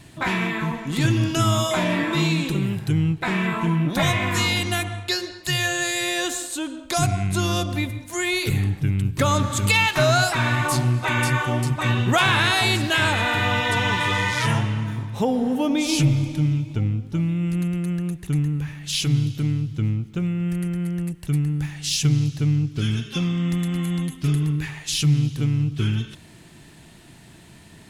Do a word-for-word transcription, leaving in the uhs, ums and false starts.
You know me. One thing I can tell you is I got to be free. Come together right now over me.